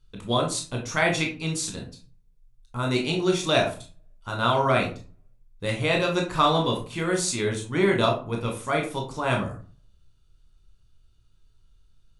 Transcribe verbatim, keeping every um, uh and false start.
At once, a tragic incident. On the English left, on our right, the head of the column of cuirassiers reared up with a frightful clamor.